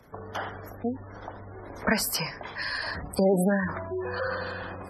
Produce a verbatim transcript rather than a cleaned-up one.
Прости, я не знаю.